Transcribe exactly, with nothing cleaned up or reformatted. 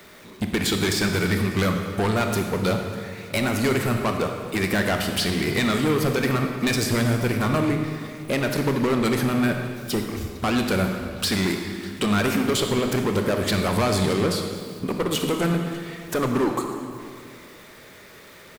Οι περισσότεροι center ρίχνουν πλέον πολλά τρίποντα. Ένα-δυο ρίχναν πάντα, ειδικά κάποιοι ψηλοί. Ένα-δυο θα τα ρίχναν μέσα στη χρονιά, θα τα ρίχναν όλοι. Ένα τρίποντο μπορεί να το ρίχναν και παλιότερα ψηλοί. Το να ρίχνει τόσα πολλά τρίποντα κάποιος και να τα βάζει κιόλας, το πρώτο που το έκανε ήταν ο Μπρουκ.